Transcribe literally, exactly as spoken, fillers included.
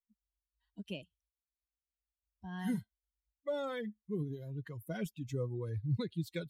Okay. Bye. Bye. Oh, yeah, look how fast you drove away. Like he's got